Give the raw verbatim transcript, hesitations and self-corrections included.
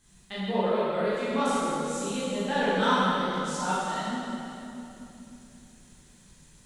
And moreover, if you must really see it, you'd better not make it yourself then.